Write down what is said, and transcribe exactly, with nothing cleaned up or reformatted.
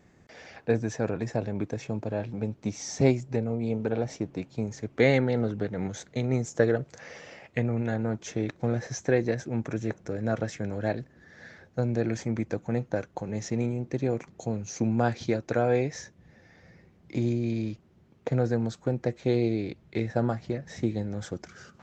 Les deseo realizar la invitación para el veintiséis de noviembre a las siete y quince pm. Nos veremos en Instagram en Una Noche con las Estrellas, un proyecto de narración oral donde los invito a conectar con ese niño interior, con su magia otra vez, y que nos demos cuenta que esa magia sigue en nosotros.